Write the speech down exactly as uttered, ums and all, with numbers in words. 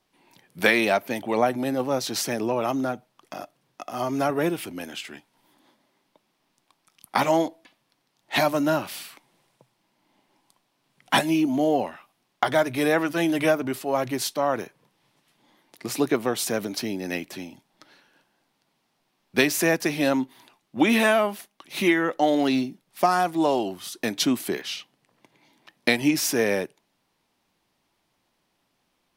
They, I think, were like many of us, just saying, Lord, I'm not, uh, I'm not ready for ministry. I don't have enough. I need more. I got to get everything together before I get started. Let's look at verse seventeen and eighteen. They said to him, we have here only five loaves and two fish. And he said,